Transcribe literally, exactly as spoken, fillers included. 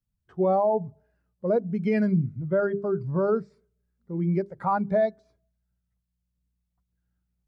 twelve. But let's begin in the very first verse so we can get the context.